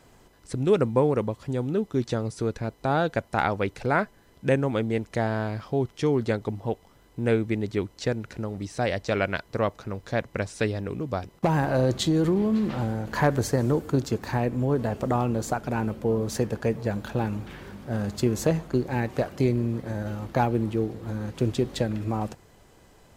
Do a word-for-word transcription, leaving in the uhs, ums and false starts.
สำนวนดำบงระบบขยมนู้คือจังสัวทาตากัตตาเอาไว้คลาได้นมอเมริกาโฮโจยังกำหกในวินยุเช่นขนมวิสัยอาจารย์ตรอบขนมแคดประเสียนุนุบาลบ่าเออจีร่วมแคดประเสียนุคือจีแคดมวยได้ประดอนในสักการณโปเศรษฐกิจอย่างคลังจีวิเซคืออาจจะเตียนการวินยุจนจิตจันมา